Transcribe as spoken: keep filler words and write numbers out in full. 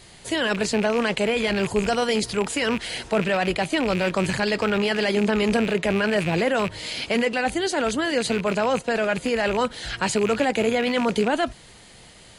Ha presentado una querella en el juzgado de instrucción por prevaricación contra el concejal de Economía del Ayuntamiento, Enrique Hernández Valero. En declaraciones a los medios, el portavoz Pedro García Hidalgo aseguró que la querella viene motivada